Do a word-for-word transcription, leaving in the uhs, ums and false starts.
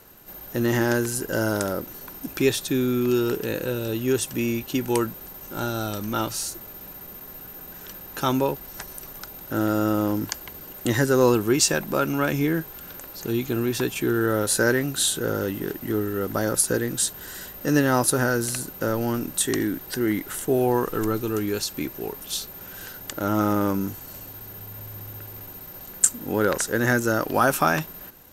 and it has uh, P S two uh, U S B keyboard uh, mouse combo. Um, it has a little reset button right here, so you can reset your uh, settings, uh, your, your uh, BIOS settings. And then it also has uh, one, two, three, four regular U S B ports. Um, what else? And it has a Wi-Fi